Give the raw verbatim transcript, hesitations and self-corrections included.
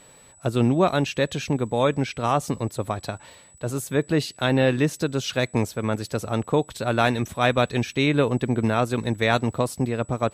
Also nur an städtischen Gebäuden, Straßen und so weiter. Das ist wirklich eine Liste des Schreckens, wenn man sich das anguckt. Allein im Freibad in Steele und im Gymnasium in Werden kosten die Reparaturen